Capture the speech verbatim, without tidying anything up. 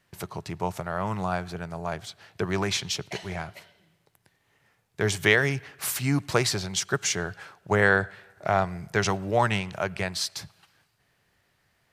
difficulty, both in our own lives and in the lives, the relationship that we have. There's very few places in Scripture where um, there's a warning against